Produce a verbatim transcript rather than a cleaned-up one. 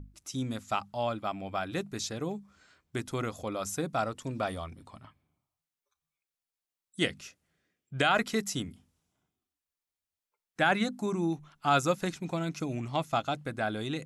تیم فعال و مولد بشه رو به طور خلاصه براتون بیان میکنم. یک، درک تیمی. در یک گروه اعضا فکر میکنن که اونها فقط به دلایل